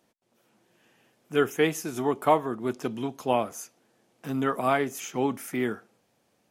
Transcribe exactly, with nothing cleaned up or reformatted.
Their faces were covered with the blue cloths, and their eyes showed fear.